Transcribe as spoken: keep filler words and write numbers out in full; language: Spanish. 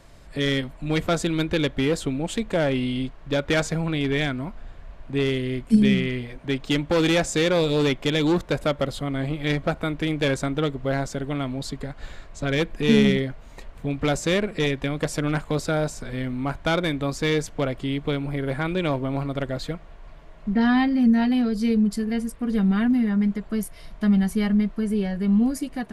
eh, muy fácilmente le pides su música y ya te haces una idea, ¿no? De, sí. de, de quién podría ser o, o de qué le gusta a esta persona. Es, es bastante interesante lo que puedes hacer con la música. Zaret, eh, sí. fue un placer. Eh, tengo que hacer unas cosas eh, más tarde, entonces por aquí podemos ir dejando y nos vemos en otra ocasión. Dale, dale, oye, muchas gracias por llamarme. Obviamente, pues también así darme pues ideas de música.